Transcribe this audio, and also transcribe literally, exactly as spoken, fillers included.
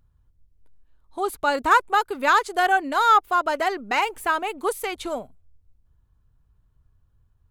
હું સ્પર્ધાત્મક વ્યાજ દરો ન આપવા બદલ બેંક સામે ગુસ્સે છું.